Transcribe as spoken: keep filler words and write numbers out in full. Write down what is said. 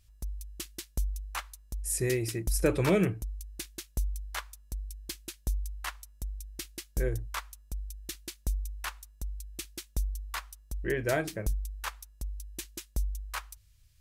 Sei, sei. Você tá tomando? É, verdade, cara.